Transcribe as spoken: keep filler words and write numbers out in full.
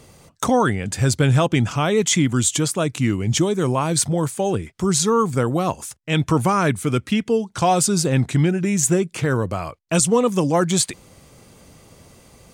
Corient has been helping high achievers just like you enjoy their lives more fully, preserve their wealth, and provide for the people, causes, and communities they care about. As one of the largest